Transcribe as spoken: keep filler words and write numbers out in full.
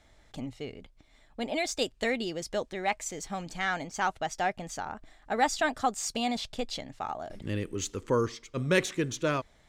food. When Interstate thirty was built through Rex's hometown in southwest Arkansas, a restaurant called Spanish Kitchen followed. And it was the first Mexican-style